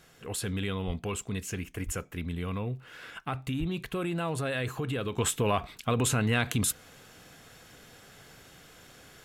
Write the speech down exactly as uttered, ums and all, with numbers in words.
osem miliónovom Poľsku necelých tridsaťtri miliónov. A tými, ktorí naozaj aj chodia do kostola, alebo sa nejakým